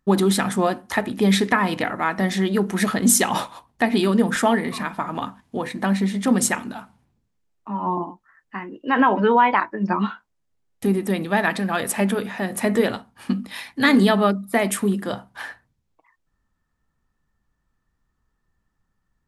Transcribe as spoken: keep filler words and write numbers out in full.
我就想说它比电视大一点儿吧，但是又不是很小，但是也有那种双人沙发嘛。我是当时是这么想的。哦，啊，那那我是歪打正着。对对对，你歪打正着也猜对，还猜对了。那你要不要再出一个？